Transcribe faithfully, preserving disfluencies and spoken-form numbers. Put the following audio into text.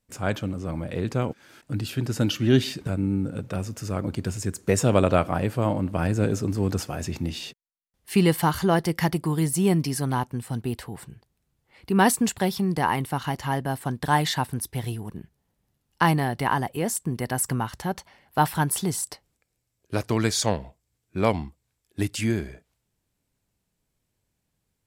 Zeit schon, also sagen wir älter. Und ich finde es dann schwierig, dann da sozusagen, okay, das ist jetzt besser, weil er da reifer und weiser ist und so, das weiß ich nicht. Viele Fachleute kategorisieren die Sonaten von Beethoven. Die meisten sprechen der Einfachheit halber von drei Schaffensperioden. Einer der allerersten, der das gemacht hat, war Franz Liszt. L'adolescent, l'homme, les dieux.